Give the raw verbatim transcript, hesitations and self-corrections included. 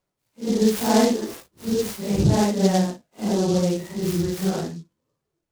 He decided to stay back there and await his return.